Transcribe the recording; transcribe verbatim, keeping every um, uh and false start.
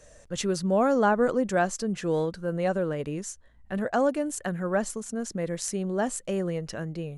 but she was more elaborately dressed and jewelled than the other ladies, and her elegance and her restlessness made her seem less alien to Undine.